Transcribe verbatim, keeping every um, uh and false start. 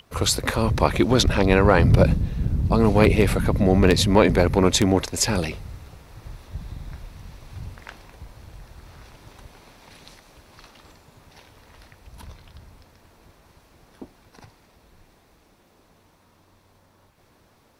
across the car park. It wasn't hanging around, but I'm going to wait here for a couple more minutes. We might be able to add one or two more to the tally.